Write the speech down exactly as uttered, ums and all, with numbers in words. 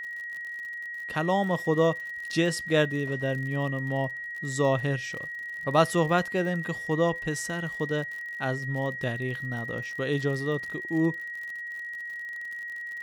کلام خدا جسم گردید و در میان ما ظاهر شد. و بعد صحبت کردیم که خدا پسر خود از ما دریغ نداشت و اجازه داد که او